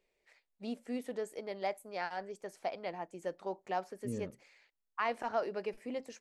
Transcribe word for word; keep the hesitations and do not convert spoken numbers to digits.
Wie fühlst du das in den letzten Jahren sich das verändert hat, dieser Druck? Glaubst du, es ist Ja. jetzt einfacher, über Gefühle zu